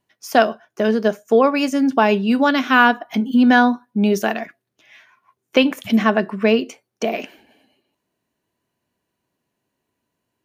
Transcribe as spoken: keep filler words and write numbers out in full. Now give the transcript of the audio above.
So those are the four reasons why you want to have an email newsletter. Thanks and have a great day.